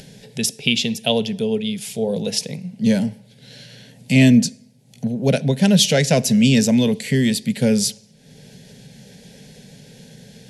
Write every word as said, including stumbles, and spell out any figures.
this patient's eligibility for a listing. Yeah. And what what kind of strikes out to me is I'm a little curious because